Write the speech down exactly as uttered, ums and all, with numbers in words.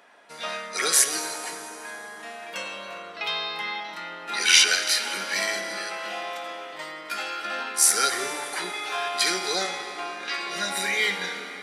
Разлуку держать любимую, за руку дела на время.